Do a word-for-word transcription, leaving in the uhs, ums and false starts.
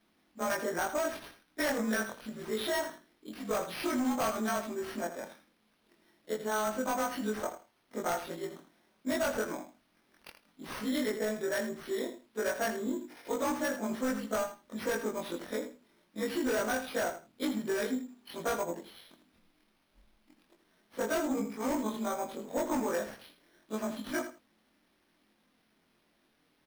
dans laquelle la poste perd une lettre qui vous est chère et qui doit absolument parvenir à son destinataire. Eh bien, c'est en partie de ça que parle ce livre, mais pas seulement. Ici, les thèmes de l'amitié, de la famille, autant celles qu'on ne choisit pas que celles que l'on se crée, mais aussi de la mafia et du deuil, sont abordés. Cette œuvre nous plonge dans une aventure rocambolesque, dans un futur